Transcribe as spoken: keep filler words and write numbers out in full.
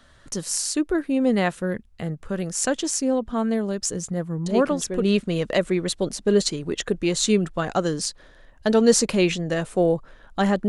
of superhuman effort, and putting such a seal upon their lips as never mortals put, relieve me of every responsibility which could be assumed by others, and on this occasion, therefore, I had